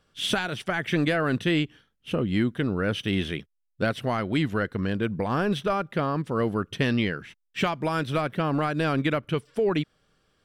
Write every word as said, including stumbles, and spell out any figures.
satisfaction guarantee, so you can rest easy. That's why we've recommended Blinds dot com for over ten years. Shop Blinds dot com right now and get up to forty